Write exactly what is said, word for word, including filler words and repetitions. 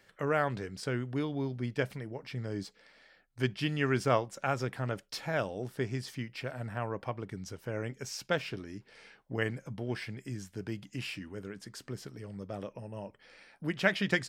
around him. So we'll, we'll be definitely watching those Virginia results as a kind of tell for his future and how Republicans are faring, especially when abortion is the big issue, whether it's explicitly on the ballot or not. Which actually takes